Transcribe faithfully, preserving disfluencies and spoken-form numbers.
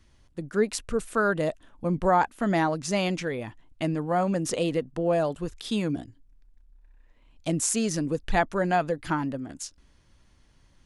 The Greeks preferred it when brought from Alexandria, and the Romans ate it boiled with cumin and seasoned with pepper and other condiments.